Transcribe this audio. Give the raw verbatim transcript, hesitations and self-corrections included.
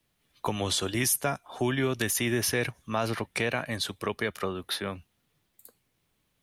Como solista, Julio decide ser más rockera en su propia producción.